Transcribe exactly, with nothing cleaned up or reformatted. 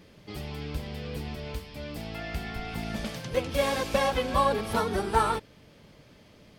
They get up every morning from the lot.